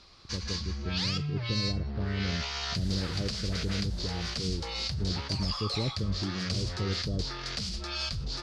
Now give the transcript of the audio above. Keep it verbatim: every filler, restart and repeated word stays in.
That's what this thing, man. It's, it's been a lot of fun, and um, you know, it helps that I've been in this job for, you know, this is my first wrestling season, right? So it's like,